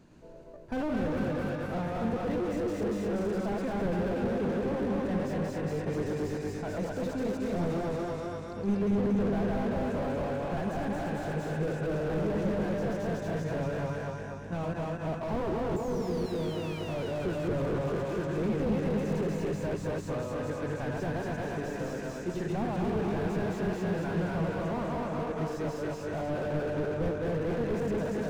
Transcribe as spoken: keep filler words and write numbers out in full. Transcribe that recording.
Hello, uh, in the previous session, we started learning especially uh, we learned the data for Now, all of this it should not be a transaction.